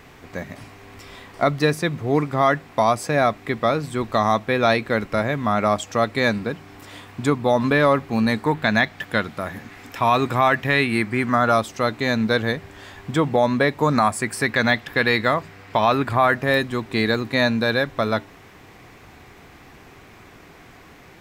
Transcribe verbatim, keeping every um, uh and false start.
होते हैं। अब जैसे भोर घाट पास है आपके पास, जो कहाँ पे लाई करता है, महाराष्ट्र के अंदर, जो बॉम्बे और पुणे को कनेक्ट करता है। थाल घाट है, ये भी महाराष्ट्र के अंदर है, जो बॉम्बे को नासिक से कनेक्ट करेगा। पाल घाट है जो केरल के अंदर है, पलक